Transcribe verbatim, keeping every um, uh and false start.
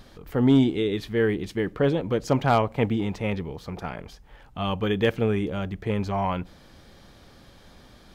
For me, it's very it's very present, but sometimes can be intangible sometimes. Uh, but it definitely uh, depends on